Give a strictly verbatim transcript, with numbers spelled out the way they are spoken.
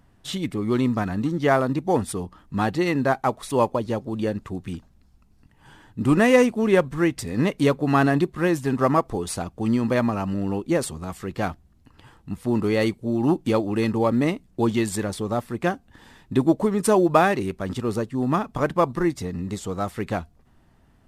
ntchito yolimbana ndi njala ndiponso matenda akusowa kwa chakudya mthupi. Nduna yayikulu ya Britain yakumana ndi President Ramaphosa ku nyumba ya malamulo ya South Africa. Mfundo yayikulu ya ulendo wa May ochezera South Africa ndi kukhwimitsa ubale pa ntchito za chuma pakati pa Britain ndi South Africa.